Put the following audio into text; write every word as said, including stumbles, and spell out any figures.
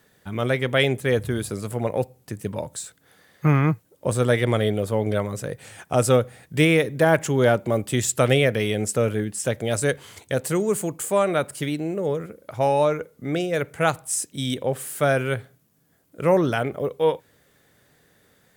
Man lägger bara in tre tusen så får man åttio tillbaks. Mm. Och så lägger man in och så ångrar man sig. Alltså, det, där tror jag att man tystar ner det i en större utsträckning. Alltså, jag tror fortfarande att kvinnor har mer plats i offerrollen. Och, och